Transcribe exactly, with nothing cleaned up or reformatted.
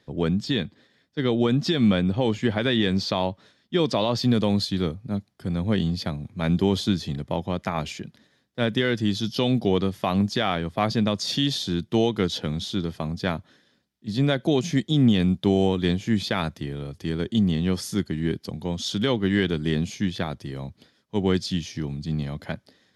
文件，这个文件门后续还在延烧，又找到新的东西了，那可能会影响蛮多事情的，包括大选。再来第二题是中国的房价，有发现到七十多个城市的房价已经在过去一年多连续下跌了，跌了一年又四个月，总共十六个月的连续下跌哦，会不会继续？我们今年要看。